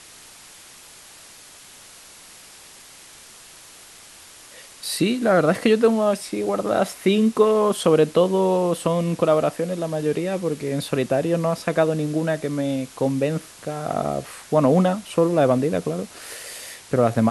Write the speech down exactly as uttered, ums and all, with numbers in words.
Sí, la verdad es que yo tengo así guardadas cinco, sobre todo son colaboraciones la mayoría, porque en solitario no ha sacado ninguna que me convenzca. Bueno, una, solo la de Bandida, claro, pero las demás